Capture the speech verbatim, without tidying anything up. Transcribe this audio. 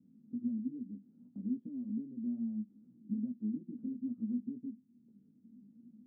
צריך להגיד את זה, אבל יש שם הרבה מידע, מידע פוליטי, חלק מהחברי כנסת